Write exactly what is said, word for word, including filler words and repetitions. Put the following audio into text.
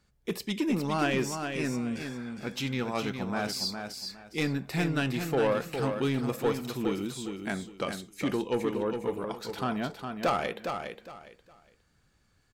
Its beginning, its beginning lies, lies in, in a genealogical, a genealogical mess. mess. In ten ninety-four, Count William the Fourth of Toulouse, Toulouse, and thus and feudal overlord over Occitania, died. died.